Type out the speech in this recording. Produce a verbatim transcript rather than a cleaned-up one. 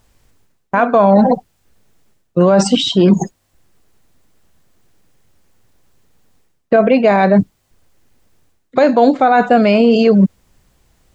Tá bom, vou assistir. Muito obrigada. Foi bom falar também e